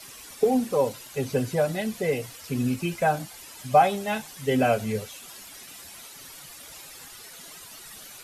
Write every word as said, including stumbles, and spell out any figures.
Juntos, esencialmente, significan "vaina de labios".